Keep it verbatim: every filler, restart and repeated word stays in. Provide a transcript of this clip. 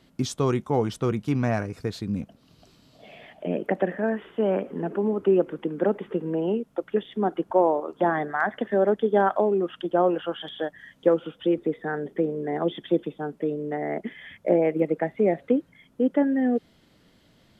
ιστορικό, ιστορική μέρα η χθεσινή? Ε, καταρχάς, ε, να πούμε ότι από την πρώτη στιγμή το πιο σημαντικό για εμάς και θεωρώ και για όλους και για όλους όσες, και όσους ψήφισαν στην, όσοι ψήφισαν στην ε, ε, διαδικασία αυτή ήταν ότι